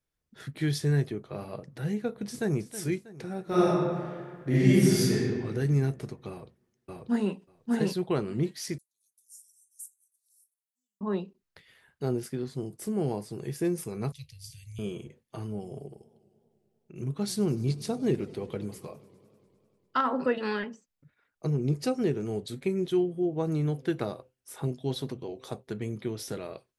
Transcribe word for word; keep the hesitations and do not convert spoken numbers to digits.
普及してないというか、大学時代にツイッターがリリースして話題になったとか、はい、最初の頃あのミクシーはい、なんですけど、その妻はその エスエヌエス がなかった時代に、あの、昔のにチャンネルってわかりますか？あ、わかります。あのにチャンネルの受験情報版に載ってた参考書とかを買って勉強したら、